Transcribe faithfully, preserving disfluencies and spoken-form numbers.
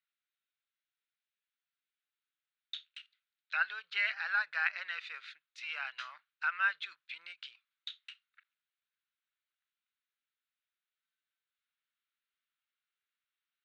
Ta ló jẹ́ alága N F F ti àná? Amaju Pinnicky.